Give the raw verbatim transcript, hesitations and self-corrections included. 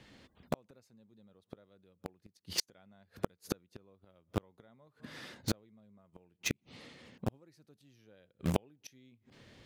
Ale teraz sa nebudeme rozprávať o politických stranách, predstaviteľoch a programoch. Zaujímajú ma voliči. Hovorí sa totiž, že voliči